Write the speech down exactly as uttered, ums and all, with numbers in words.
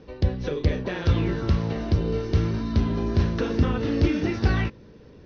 So get down.